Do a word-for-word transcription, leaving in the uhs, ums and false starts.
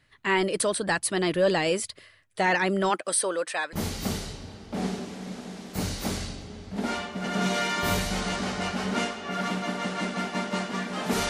And it's also that's when I realized that I'm not a solo traveler.